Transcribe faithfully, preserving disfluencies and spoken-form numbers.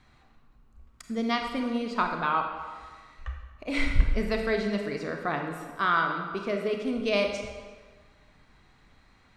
The next thing we need to talk about is the fridge and the freezer, friends, um, because they can get